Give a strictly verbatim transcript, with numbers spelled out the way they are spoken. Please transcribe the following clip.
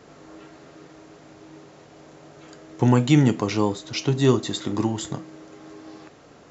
помоги мне пожалуйста что делать если грустно